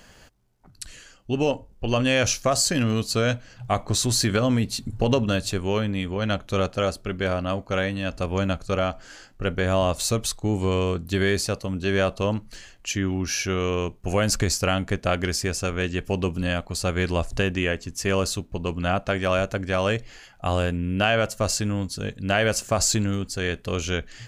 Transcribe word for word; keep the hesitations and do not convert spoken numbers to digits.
Lebo podľa mňa je až fascinujúce, ako sú si veľmi podobné tie vojny. Vojna, ktorá teraz prebieha na Ukrajine a tá vojna, ktorá prebiehala v Srbsku v deväťdesiatom deviatom Či už po vojenskej stránke tá agresia sa vedie podobne, ako sa viedla vtedy, aj tie ciele sú podobné a tak ďalej a tak ďalej. Ale najviac fascinujúce, najviac fascinujúce je to, že